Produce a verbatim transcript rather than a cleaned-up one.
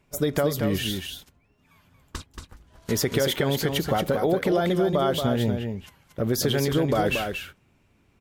deitar os bichos. Esse aqui eu acho que é um cento e quatro. Ou aquele lá é nível baixo, né, gente? Talvez seja nível baixo.